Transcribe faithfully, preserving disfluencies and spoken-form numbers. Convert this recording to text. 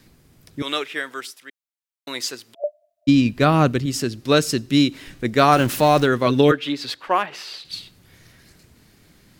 You'll note here in verse three, he only says, "Blessed be God," but he says, "Blessed be the God and Father of our Lord Jesus Christ."